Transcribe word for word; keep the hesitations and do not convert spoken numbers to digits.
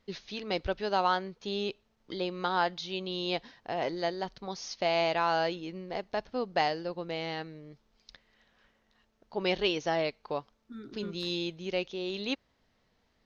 il film hai proprio davanti le immagini, eh, l- l'atmosfera, i- è, è proprio bello come, mm, come resa, ecco. Mm, mm. Quindi direi che il libro